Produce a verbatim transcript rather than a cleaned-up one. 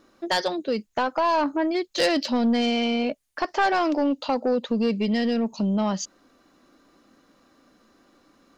달 정도 있다가 한 일주일 전에 카타르 항공 타고 독일 뮌헨으로 건너왔어요.